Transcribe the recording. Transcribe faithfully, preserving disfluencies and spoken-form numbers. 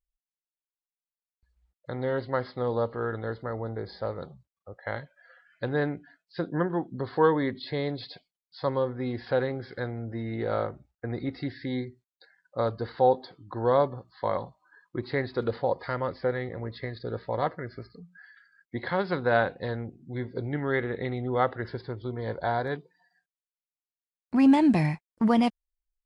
And there's my snow leopard, and there's my Windows seven. Okay, and then so remember before we had changed some of the settings in the uh, in the E T C uh, default grub file. We changed the default timeout setting, and we changed the default operating system. Because of that, and we've enumerated any new operating systems we may have added. Remember, whenever